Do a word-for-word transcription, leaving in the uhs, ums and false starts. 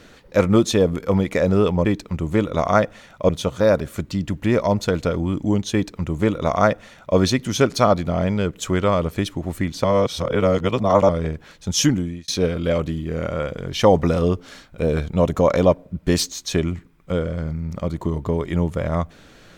er du nødt til, at, om ikke andet, om, om du vil eller ej, og du tolererer det, fordi du bliver omtalt derude, uanset om du vil eller ej. Og hvis ikke du selv tager din egen uh, Twitter- eller Facebook-profil, så, så er der godt nok, der uh, sandsynligvis uh, laver de uh, sjove blade, uh, når det går allerbedst til, uh, og det kunne jo gå endnu værre.